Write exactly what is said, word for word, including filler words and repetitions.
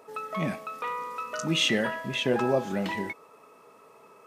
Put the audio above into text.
Yeah, we share. We share the love around here.